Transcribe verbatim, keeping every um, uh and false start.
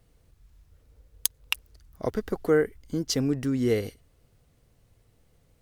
Ɔpepekor nkyɛmu du yɛ